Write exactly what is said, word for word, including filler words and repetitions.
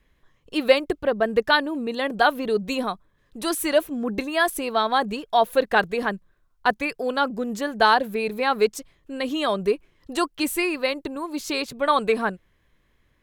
Event ਪ੍ਰਬੰਧਕਾਂ ਨੂੰ ਮਿਲਣ ਦਾ ਵਿਰੋਧੀ ਹਾਂ ਜੋ ਸਿਰਫ਼ ਮੁੱਢਲੀਆਂ ਸੇਵਾਵਾਂ ਦੀ ਔਫ਼ਰ ਕਰਦੇ ਹਨ ਅਤੇ ਉਹਨਾਂ ਗੁੰਝਲਦਾਰ ਵੇਰਵਿਆਂ ਵਿੱਚ ਨਹੀਂ ਆਉਂਦੇ ਜੋ ਕਿਸੇ ਇਵੈਂਟ ਨੂੰ ਵਿਸ਼ੇਸ਼ ਬਣਾਉਂਦੇ ਹਨ।